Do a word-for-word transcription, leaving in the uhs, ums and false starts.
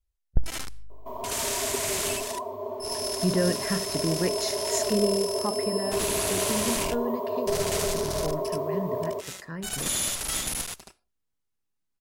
You don't have to be rich, skinny, popular, or even own a case to perform a random act of kindness.